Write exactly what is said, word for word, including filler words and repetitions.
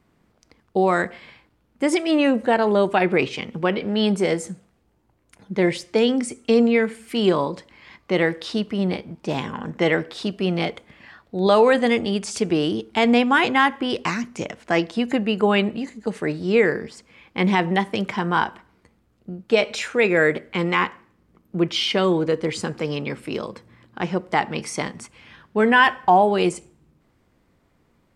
Or doesn't mean you've got a low vibration. What it means is there's things in your field that are keeping it down, that are keeping it lower than it needs to be, and they might not be active. Like you could be going, you could go for years and have nothing come up, get triggered, and that would show that there's something in your field. I hope that makes sense. We're not always